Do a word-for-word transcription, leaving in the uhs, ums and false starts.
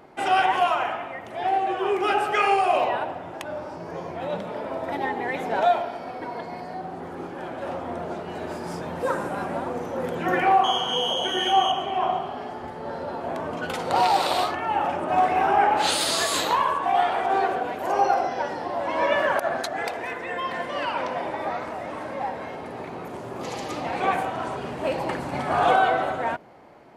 Sideline! Let's go! Yeah. And our Marysville. Here we go! Here we go! Come on! Pay attention.